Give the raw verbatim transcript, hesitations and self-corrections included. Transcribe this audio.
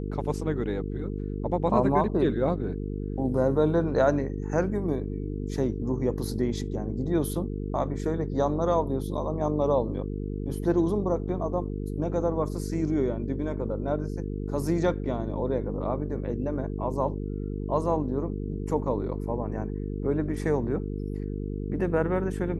kafasına göre yapıyor. Ama bana da Ama garip abi geliyor abi. bu berberlerin yani her gün mü şey ruh yapısı değişik yani gidiyorsun abi şöyle ki yanları al diyorsun adam yanları almıyor. Üstleri uzun bırak diyorsun adam ne kadar varsa sıyırıyor yani dibine kadar. Neredeyse kazıyacak yani oraya kadar. Abi diyorum elleme azal. Azal diyorum çok alıyor falan yani böyle bir şey oluyor. Bir de berberde şöyle